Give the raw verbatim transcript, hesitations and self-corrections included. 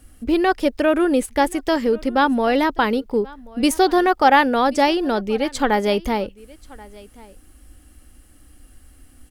ଭିନ୍ନ କ୍ଷେତ୍ରରୁ ନିଷ୍କାସିତ ହେଉଥିବା ମଇଳା ପାଣିକୁ ବିଶୋଧନ କରା ନ ଯାଇ ନଦୀରେ ଛଡ଼ାଯାଇଥାଏ ।